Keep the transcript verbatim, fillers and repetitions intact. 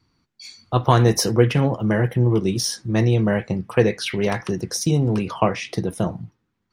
Upon its original American release, many American critics reacted exceedingly harsh to the film.